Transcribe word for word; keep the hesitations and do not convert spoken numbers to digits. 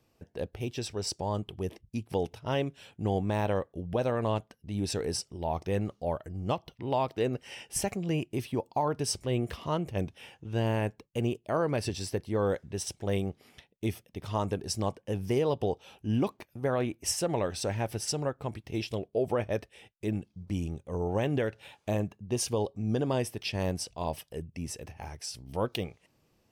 The pages respond with equal time, no matter whether or not the user is logged in or not logged in. Secondly, if you are displaying content, that any error messages that you're displaying, if the content is not available, look very similar. So have a similar computational overhead in being rendered, and this will minimize the chance of these attacks working.